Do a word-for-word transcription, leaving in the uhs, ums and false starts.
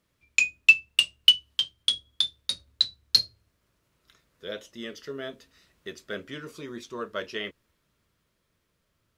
That's the instrument. It's been beautifully restored by James.